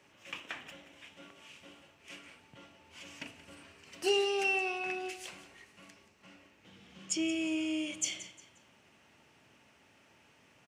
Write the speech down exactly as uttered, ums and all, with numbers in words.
Cicit. Cicit.